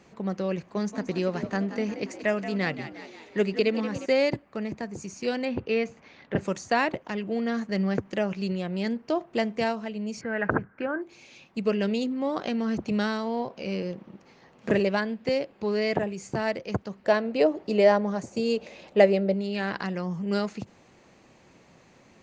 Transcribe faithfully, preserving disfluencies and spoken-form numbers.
como a todos les consta, periodos bastante extraordinarios. Lo que queremos hacer con estas decisiones es reforzar algunos de nuestros lineamientos planteados al inicio de la gestión y por lo mismo hemos estimado eh, relevante poder realizar estos cambios y le damos así la bienvenida a los nuevos fiscales